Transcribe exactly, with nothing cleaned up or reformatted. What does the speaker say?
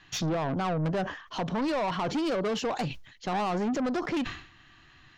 题哦。那我们的好朋友、好听友都说，哎，小黄老师你怎么都可以